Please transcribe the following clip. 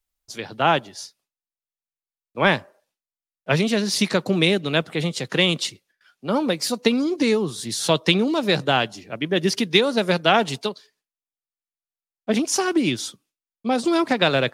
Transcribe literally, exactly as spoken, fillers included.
verdades, não é? A gente às vezes fica com medo, né? Porque a gente é crente. Não, mas só tem um Deus e só tem uma verdade. A Bíblia diz que Deus é verdade, então a gente sabe isso. Mas não é o que a galera